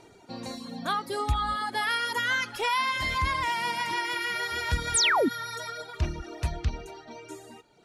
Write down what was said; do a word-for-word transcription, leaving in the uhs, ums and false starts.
I'll do all that I can.